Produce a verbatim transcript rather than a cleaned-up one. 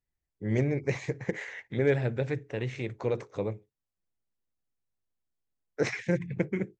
مين مين الهداف التاريخي لكرة القدم؟